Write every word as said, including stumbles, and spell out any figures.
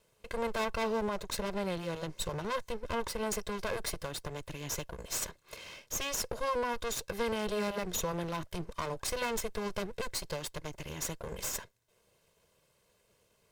Liikehdintä alkaa huomautuksella veneilijöille Suomenlahti aluksi lensituulta yksitoista metriä sekunnissa. Siis huomautus veneilijöille Suomenlahti aluksi lensituulta yksitoista metriä sekunnissa.